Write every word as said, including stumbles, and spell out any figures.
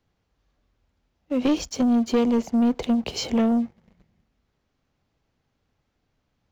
вести недели с дмитрием киселевым